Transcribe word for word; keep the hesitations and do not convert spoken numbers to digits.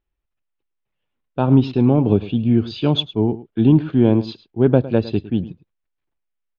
Parmi ses membres figurent Sciences Po, Linkfluence, Web Atlas et Tweed.